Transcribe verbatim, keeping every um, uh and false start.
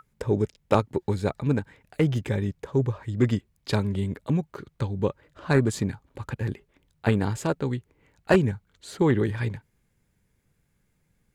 ꯊꯧꯕ ꯇꯥꯛꯄ ꯑꯣꯖꯥ ꯑꯃꯅ ꯑꯩꯒꯤ ꯒꯥꯔꯤ ꯊꯧꯕ ꯍꯩꯕꯒꯤ ꯆꯥꯡꯌꯦꯡ ꯑꯃꯨꯛ ꯇꯧꯕ ꯍꯥꯏꯕꯁꯤꯅ ꯄꯥꯈꯠꯍꯜꯂꯤ꯫ ꯑꯩꯅ ꯑꯥꯁꯥ ꯇꯧꯏ ꯑꯩꯅ ꯁꯣꯏꯔꯣꯏ ꯍꯥꯏꯅ꯫